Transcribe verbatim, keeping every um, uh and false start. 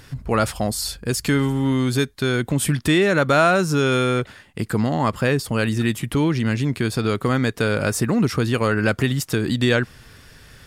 pour la France. Est-ce que vous êtes consulté à la base euh, et comment après sont réalisés les tutos ? J'imagine que ça doit quand même être assez long de choisir la playlist idéale.